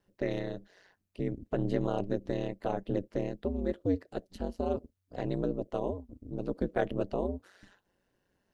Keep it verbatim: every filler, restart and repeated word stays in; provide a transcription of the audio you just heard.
करते हैं कि पंजे मार देते हैं, काट लेते हैं। तो मेरे को एक अच्छा सा एनिमल बताओ, मतलब कोई पेट बताओ